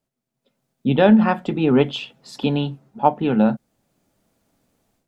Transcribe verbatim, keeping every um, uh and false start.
You don't have to be rich, skinny, popular.